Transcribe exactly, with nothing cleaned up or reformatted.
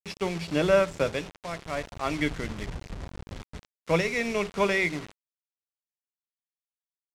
Richtung schnelle Verwendbarkeit angekündigt. Kolleginnen und Kollegen,